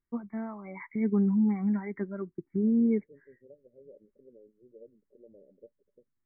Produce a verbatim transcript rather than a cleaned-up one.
الموضوع ده وهيحتاجوا ان هم يعملوا عليه تجارب كتير.